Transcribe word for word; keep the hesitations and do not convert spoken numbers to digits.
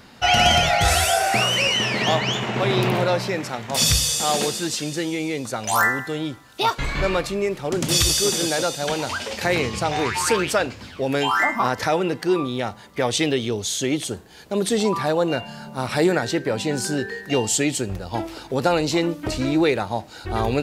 好，欢迎回到现场哈啊，我是行政院院长哈吴敦义。那么今天讨论题目是歌神来到台湾呢，开演唱会，盛赞我们啊台湾的歌迷啊表现的有水准。那么最近台湾呢啊还有哪些表现是有水准的哈？我当然先提一位了哈啊我们。